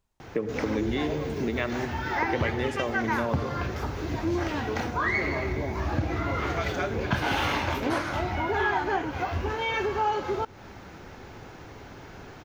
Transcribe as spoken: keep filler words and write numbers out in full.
Kiểu, kiểu mình nghĩ mình ăn cái bánh đấy xong mình no rồi.